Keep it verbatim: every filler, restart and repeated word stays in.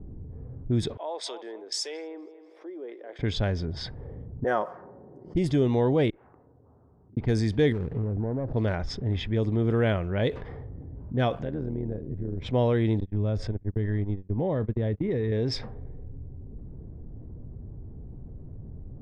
who's also doing the same free weight exercises. Now, he's doing more weight because he's bigger and has more muscle mass, and he should be able to move it around, right? Now, that doesn't mean that if you're smaller, you need to do less, and if you're bigger, you need to do more. But the idea is